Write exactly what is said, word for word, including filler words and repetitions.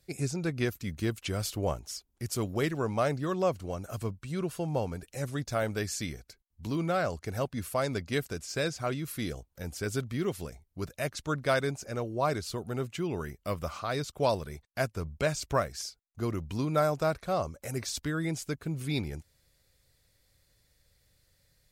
isn't a gift you give just once. It's a way to remind your loved one of a beautiful moment every time they see it. Blue Nile can help you find the gift that says how you feel and says it beautifully, with expert guidance and a wide assortment of jewelry of the highest quality at the best price. Go to Blue Nile dot com and experience the convenience.